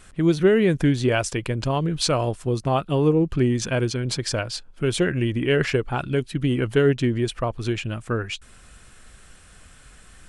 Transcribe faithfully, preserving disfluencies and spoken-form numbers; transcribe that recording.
He was very enthusiastic, and Tom himself was not a little pleased at his own success, for certainly the airship had looked to be a very dubious proposition at first.